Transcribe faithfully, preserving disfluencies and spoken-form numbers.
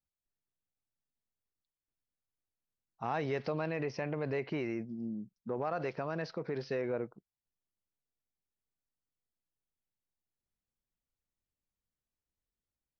हाँ, ये तो मैंने रिसेंट में देखी। दोबारा देखा मैंने इसको फिर से अगर।